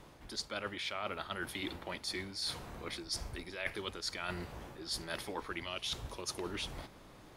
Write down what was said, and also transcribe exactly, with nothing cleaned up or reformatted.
just about every shot at one hundred feet with point twos, which is exactly what this gun is meant for, pretty much, close quarters.